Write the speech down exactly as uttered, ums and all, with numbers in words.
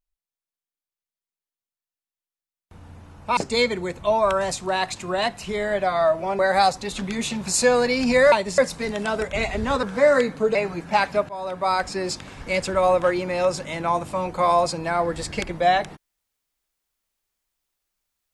Hi, it's David with O R S Racks Direct here at our one warehouse distribution facility here. Hi, this has been another another very per day. We've packed up all our boxes, answered all of our emails and all the phone calls, and now we're just kicking back.